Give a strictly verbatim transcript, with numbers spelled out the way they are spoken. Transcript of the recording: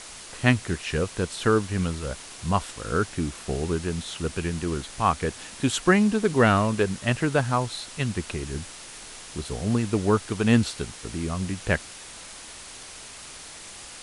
handkerchief that served him as a muffler, to fold it and slip it into his pocket, to spring to the ground and enter the house indicated, was only the work of an instant for the young detective.